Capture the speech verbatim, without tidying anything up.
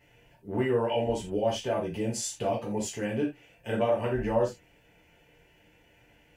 We were almost washed out again, stuck, almost stranded, and about one hundred yards.